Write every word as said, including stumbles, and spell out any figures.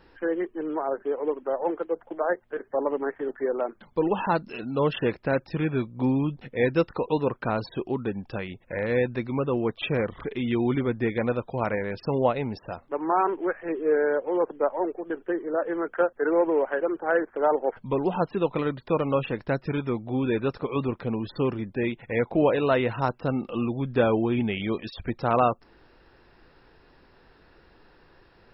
sheegay in maaragtay cudurka daacuunka dad ku dhacay isbitaalada meesha ku yaalaan. Bal waxaad noo sheegtaa tirada guud ee dadka cudurkaasi u dhintay ee degmada Wajeer iyo weliba deegaanada ku hareeraysan waa imisa? Dhammaan wixii cudurka daacuun ku dhintay ilaa imika tiradoodu waxay dhan tahay sagaal qof. Bal waxaad sidoo kale doctor noo sheegtaa tirada guud ee dadka cudurkan uu soo riday ee kuwa ilaa iyo haatan lagu daaweynayo isbitaalaad